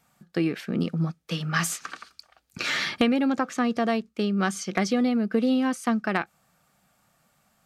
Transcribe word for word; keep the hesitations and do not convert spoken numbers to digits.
というふうに思っています。えメールもたくさんいただいています。ラジオネームグリーンアースさんから、